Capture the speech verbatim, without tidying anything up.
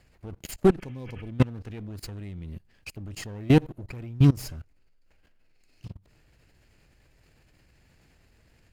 Вот сколько на это примерно требуется времени, чтобы человек укоренился?